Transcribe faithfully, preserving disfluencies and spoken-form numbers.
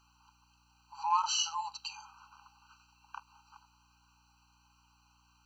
в маршрутке.